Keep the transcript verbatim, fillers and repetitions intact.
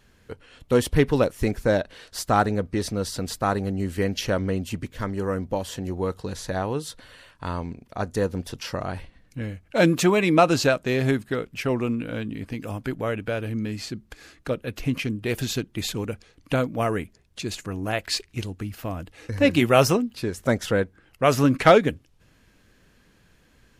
Those people that think that starting a business and starting a new venture means you become your own boss and you work less hours, um, I dare them to try. Yeah. And to any mothers out there who've got children and you think, oh, I'm a bit worried about him, he's got attention deficit disorder, don't worry. Just relax. It'll be fine. Thank you, Ruslan. Cheers. Thanks, Fred. Ruslan Kogan.